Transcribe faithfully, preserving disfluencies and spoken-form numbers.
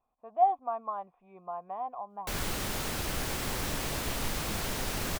So there's my mind for you, my man, on that.